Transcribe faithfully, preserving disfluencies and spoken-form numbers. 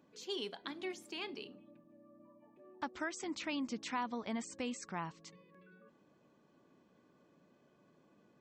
Achieve understanding. A person trained to travel in a spacecraft.